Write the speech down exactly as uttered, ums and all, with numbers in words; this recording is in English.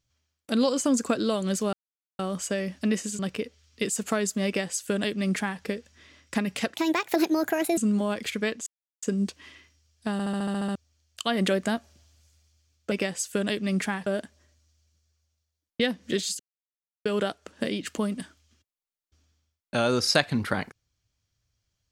And a lot of the songs are quite long as well. So, and this is like it. It surprised me, I guess, for an opening track. It kind of kept coming back for like more choruses and more extra bits, and uh, I enjoyed that. I guess for an opening track, but yeah, it's just build up at each point. Uh, the second track,